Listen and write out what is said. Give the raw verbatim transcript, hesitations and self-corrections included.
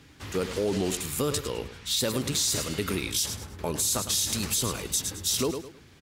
to an almost vertical seventy-seven degrees on such steep sides. Slope